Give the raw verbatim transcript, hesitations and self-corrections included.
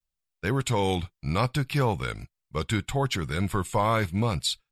They were told not to kill them, but to torture them for five months